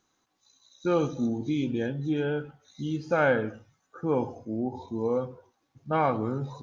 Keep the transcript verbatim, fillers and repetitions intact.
这谷地连接伊塞克湖和纳伦河。